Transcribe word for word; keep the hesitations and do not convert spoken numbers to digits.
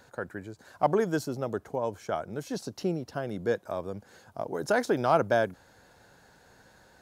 cartridges. I believe this is number twelve shot, and there's just a teeny tiny bit of them, uh, where it's actually not a bad